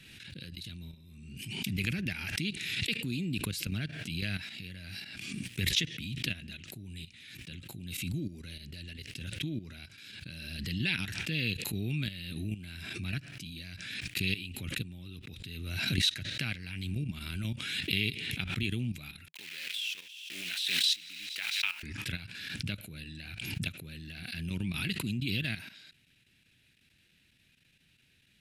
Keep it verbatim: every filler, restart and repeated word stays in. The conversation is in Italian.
eh, diciamo degradati, e quindi questa malattia era percepita da, alcuni, da alcune figure della letteratura, eh, dell'arte, come una malattia che in qualche modo poteva riscattare l'animo umano e aprire un varco verso una sensibilità altra da quella, da quella normale. Quindi era